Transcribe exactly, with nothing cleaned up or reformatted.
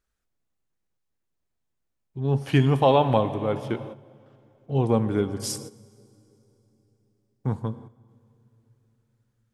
Bunun filmi falan vardı belki. Oradan bilebilirsin. Hı hı.